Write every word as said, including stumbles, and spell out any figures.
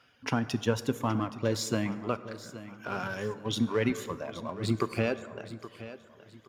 trying to justify my place, saying, look, uh, I wasn't ready for that, or I wasn't prepared for that.